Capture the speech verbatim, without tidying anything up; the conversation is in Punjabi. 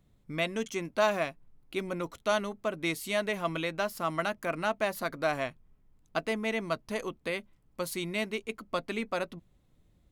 ਮੈਨੂੰ ਚਿੰਤਾ ਹੈ ਕਿ ਮਨੁੱਖਤਾ ਨੂੰ ਪਰਦੇਸੀਆਂ ਦੇ ਹਮਲੇ ਦਾ ਸਾਹਮਣਾ ਕਰਨਾ ਪੈ ਸਕਦਾ ਹੈ ਅਤੇ ਮੇਰੇ ਮੱਥੇ ਉੱਤੇ ਪਸੀਨੇ ਦੀ ਇੱਕ ਪਤਲੀ ਪਰਤ